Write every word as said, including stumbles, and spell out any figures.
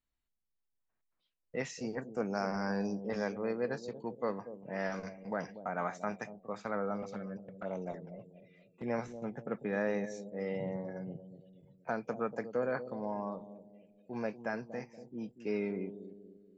Es cierto, la, el, el aloe vera se ocupa, eh, bueno, para bastantes cosas, la verdad, no solamente para el acné. Tiene bastantes propiedades, eh, tanto protectoras como humectantes y que